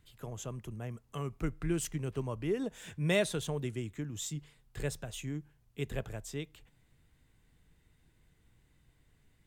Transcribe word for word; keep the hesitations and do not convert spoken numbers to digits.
qui consomment tout de même un peu plus qu'une automobile, mais ce sont des véhicules aussi très spacieux et très pratiques.